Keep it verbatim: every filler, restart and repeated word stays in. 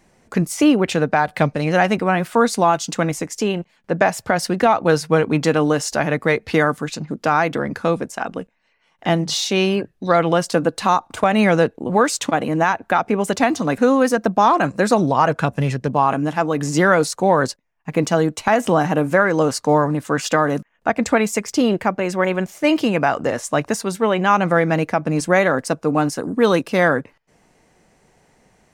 could see which are the bad companies. And I think when I first launched in twenty sixteen, the best press we got was when we did a list. I had a great P R person who died during COVID, sadly. And she wrote a list of the top twenty or the worst twenty. And that got people's attention. Like, who is at the bottom? There's a lot of companies at the bottom that have like zero scores. I can tell you Tesla had a very low score when it first started. Back in twenty sixteen, companies weren't even thinking about this. Like, this was really not on very many companies' radar, except the ones that really cared.